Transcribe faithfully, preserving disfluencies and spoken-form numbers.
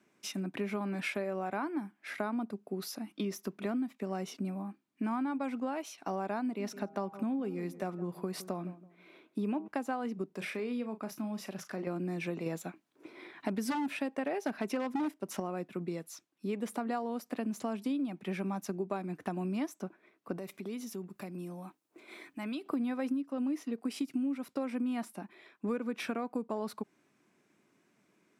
Напряженная шея Лорана — шрам от укуса, и исступленно впилась в него. Но она обожглась, а Лоран резко оттолкнул ее, издав глухой стон. Ему показалось, будто шея его коснулось раскаленное железо. Обезумевшая Тереза хотела вновь поцеловать рубец. Ей доставляло острое наслаждение прижиматься губами к тому месту, куда впились зубы Камилло. На миг у нее возникла мысль укусить мужа в то же место, вырвать широкую полоску